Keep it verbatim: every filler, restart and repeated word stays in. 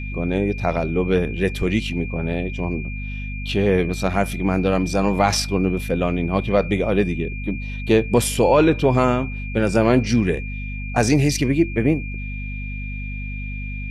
کنه، یه تقلب رتوریکی میکنه، چون که مثلا حرفی که من دارم میزنم وصل کنه به فلان اینها که بعد بگه آره دیگه، که با سوال تو هم به نظر من جوره، از این حیث که بگی ببین